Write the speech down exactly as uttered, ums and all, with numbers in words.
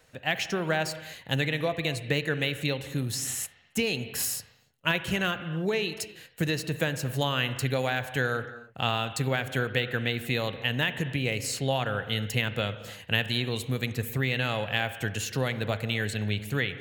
extra rest, and they're going to go up against Baker Mayfield, who stinks. I cannot wait for this defensive line to go after uh, to go after Baker Mayfield, and that could be a slaughter in Tampa. And I have the Eagles moving to three and oh after destroying the Buccaneers in Week Three.